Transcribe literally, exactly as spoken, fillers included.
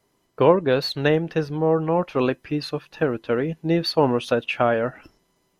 Gorges named his more northerly piece of territory New Somersetshire.